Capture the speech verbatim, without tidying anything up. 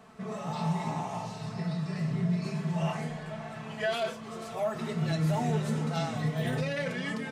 Guys, it's hard to get in that zone sometimes, man. Yeah, dude.